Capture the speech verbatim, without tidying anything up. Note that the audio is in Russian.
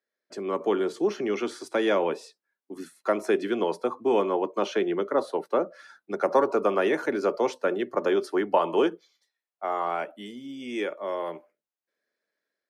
Монопольное слушание уже состоялось в конце девяностых, было оно в отношении Microsoft, на который тогда наехали за то, что они продают свои бандлы. И